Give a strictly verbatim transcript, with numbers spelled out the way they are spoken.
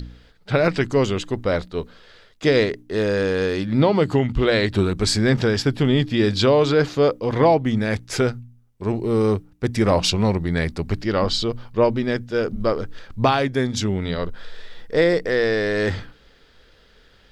Tra le altre cose ho scoperto che eh, il nome completo del presidente degli Stati Uniti è Joseph Robinette uh, Pettirosso, non Rubinetto, Pettirosso, Robinette Biden Junior E eh,